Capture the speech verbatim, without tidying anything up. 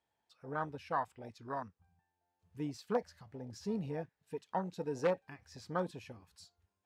around the shaft later on. These flex couplings seen here fit onto the Z-axis motor shafts.